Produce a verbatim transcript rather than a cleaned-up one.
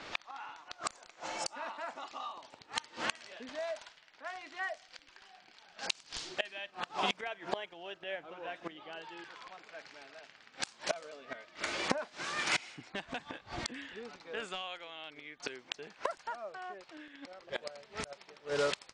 Is it? Hey, is it? Hey, man, can you grab your plank of wood there and put it back where you got it, dude? Just one sec, man. That, that really hurt. This is all going on YouTube, too. Oh, shit. Get rid of.